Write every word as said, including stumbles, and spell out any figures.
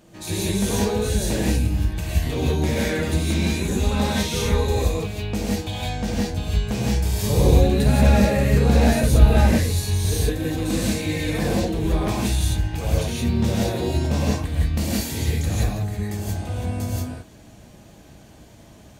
Sing, Lord, sing, no guarantee who might show up. Holding tight, glass of ice, sipping whiskey on the rocks, watching that old clock tick tock.